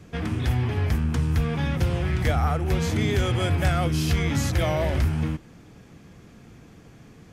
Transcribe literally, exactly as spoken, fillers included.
God was here, but now she's gone.